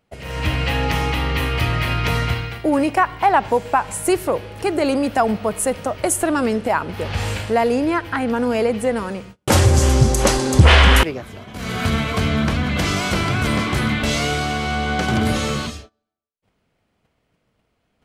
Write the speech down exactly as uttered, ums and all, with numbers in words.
Unica è la poppa See-Through, che delimita un pozzetto estremamente ampio. La linea a Emanuele Zenoni.